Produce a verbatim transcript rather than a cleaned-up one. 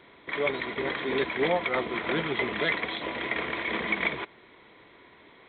Well, if you can actually lift water out of rivers and becks.